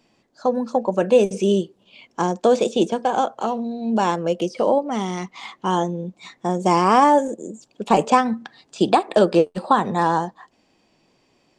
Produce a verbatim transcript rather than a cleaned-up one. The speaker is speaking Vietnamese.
Không không có vấn đề gì. Ờ, tôi sẽ chỉ cho các ơ ông bà mấy cái chỗ mà, ờ, ờ, giá phải chăng, chỉ đắt ở cái khoản, ờ